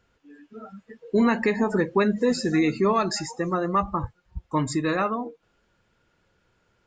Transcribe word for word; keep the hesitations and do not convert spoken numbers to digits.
Una queja frecuente se dirigió al sistema de mapa, considerado